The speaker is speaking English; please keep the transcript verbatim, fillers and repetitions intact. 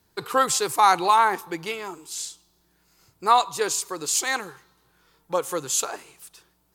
The crucified life begins not just for the sinner, but for the saved.